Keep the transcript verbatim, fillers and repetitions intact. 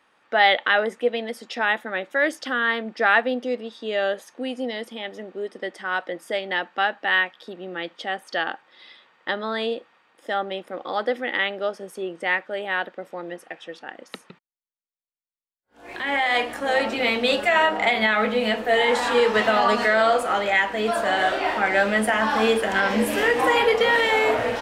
but I was giving this a try for my first time, driving through the heels, squeezing those hams and glue to the top, and setting that butt back, keeping my chest up. Emily filmed me from all different angles to see exactly how to perform this exercise. I had Chloe do my makeup, and now we're doing a photo shoot with all the girls, all the athletes, the Part Women's athletes, and I'm so excited to do it!